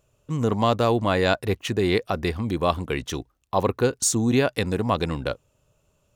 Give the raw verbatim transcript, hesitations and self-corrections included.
നിർമ്മാതാവുമായ രക്ഷിതയെ അദ്ദേഹം വിവാഹം കഴിച്ചു, അവർക്ക് സൂര്യ എന്നൊരു മകനുണ്ട്.